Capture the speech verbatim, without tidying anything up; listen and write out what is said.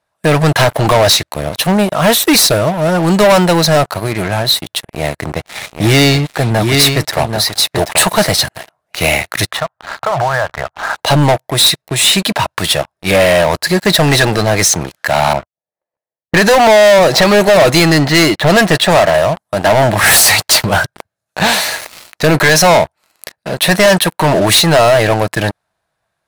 여러분 다 공감하실 거예요. 정리할 수 있어요. 아, 운동한다고 생각하고 일요일 할 수 있죠. 예, 근데 예, 일 끝나고 일 집에 들어와보세요. 녹초가 되잖아요. 예, 그렇죠? 그럼 뭐 해야 돼요? 밥 먹고 씻고 쉬기 바쁘죠. 예, 어떻게 그 정리정돈 하겠습니까? 그래도 뭐 제 물건 어디 있는지 저는 대충 알아요. 남은 모를 수 있지만 저는 그래서 최대한 조금 옷이나 이런 것들은